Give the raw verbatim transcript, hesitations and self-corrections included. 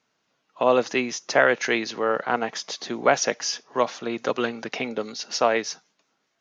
All of these territories were annexed to Wessex, roughly doubling the kingdom's size.